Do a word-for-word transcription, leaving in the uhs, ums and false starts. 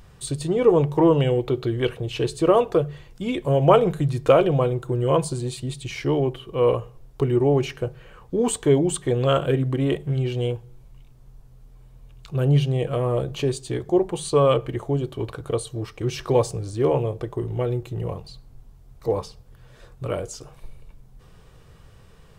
сатинирован, кроме вот этой верхней части ранта. И а, маленькой детали, маленького нюанса здесь есть еще вот а, полировочка. Узкая-узкая на ребре нижней. На нижней а, части корпуса переходит вот как раз в ушки. Очень классно сделано, такой маленький нюанс. Класс, нравится.